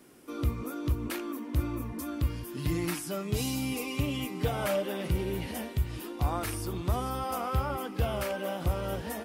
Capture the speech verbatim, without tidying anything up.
ये ज़मीं गा रही है, आसमां गा रहा है।